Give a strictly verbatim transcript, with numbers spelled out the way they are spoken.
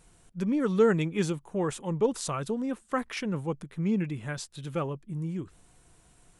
The mere learning is, of course, on both sides only a fraction of what the community has to develop in the youth.